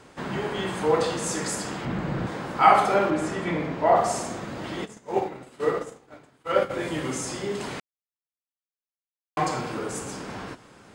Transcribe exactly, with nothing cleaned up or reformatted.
U B forty sixty. After receiving the box, please open it first, and the first thing you will see